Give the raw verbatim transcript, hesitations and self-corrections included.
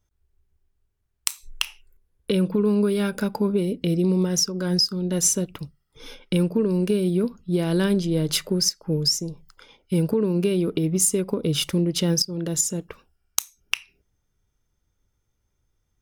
Enkulungo ya kakobe eri mu maaso ga nsonda ssatu. Enkulungo eyo ya langi ya kikuusikuusi. Enkulungo eyo ebiseeko ekitundu kya nsonda ssatu.